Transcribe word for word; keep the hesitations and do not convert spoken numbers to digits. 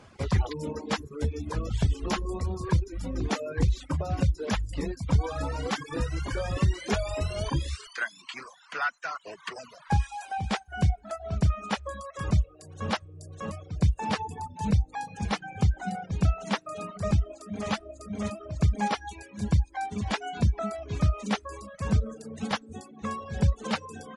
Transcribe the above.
sobre eu sou a espada que guarda el caudal. Tranquilo, plata o plomo.